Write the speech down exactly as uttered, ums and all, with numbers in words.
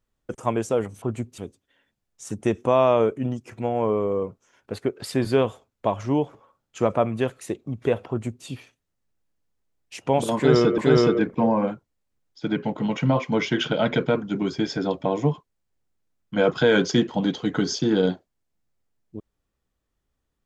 être un message productif, en fait. C'était pas euh, uniquement euh, parce que seize heures par jour, tu vas pas me dire que c'est hyper productif. Je Bah, pense en vrai, ça, que, après, ça que dépend, euh, ça dépend comment tu marches. Moi, je sais que je serais incapable de bosser seize heures par jour. Mais après, euh, tu sais, il prend des trucs aussi. euh,